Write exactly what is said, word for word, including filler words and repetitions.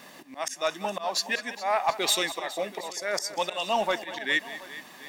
na cidade de Manaus e evitar a pessoa entrar com um processo quando ela não vai ter direito